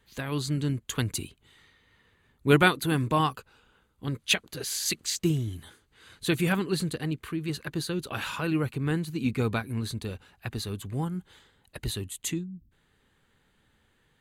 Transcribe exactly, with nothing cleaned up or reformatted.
thousand twenty. We're about to embark on chapter sixteen. So if you haven't listened to any previous episodes, I highly recommend that you go back and listen to episodes one, episodes two,